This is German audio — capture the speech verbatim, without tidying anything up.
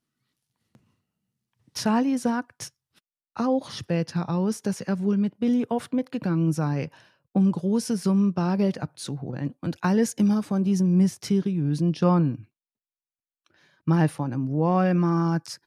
Charlie sagt auch später aus, dass er wohl mit Billy oft mitgegangen sei, um große Summen Bargeld abzuholen und alles immer von diesem mysteriösen John. Mal von einem Walmart,